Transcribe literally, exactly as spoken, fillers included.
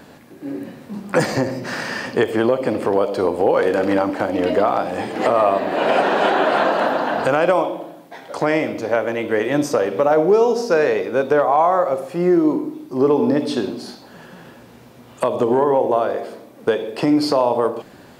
If you're looking for what to avoid, I mean, I'm kind of your guy. Um, and I don't claim to have any great insight, but I will say that there are a few little niches of the rural life that Kingsolver